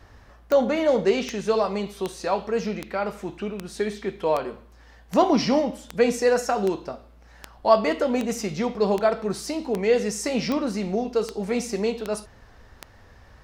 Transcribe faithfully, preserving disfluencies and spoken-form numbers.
Também não deixe o isolamento social prejudicar o futuro do seu escritório. Vamos juntos vencer essa luta. A O A B também decidiu prorrogar por cinco meses sem juros e multas o vencimento das